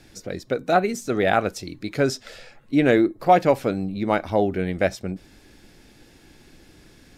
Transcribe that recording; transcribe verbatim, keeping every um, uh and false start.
place. But that is the reality, because, you know, quite often you might hold an investment